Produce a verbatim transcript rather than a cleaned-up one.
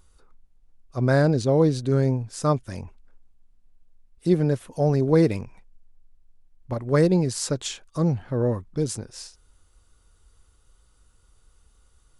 A man is always doing something, even if only waiting. But waiting is such unheroic business.